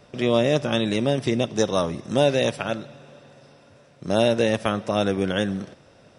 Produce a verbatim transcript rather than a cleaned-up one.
روايات عن الإمام في نقد الراوي، ماذا يفعل؟ ماذا يفعل طالب العلم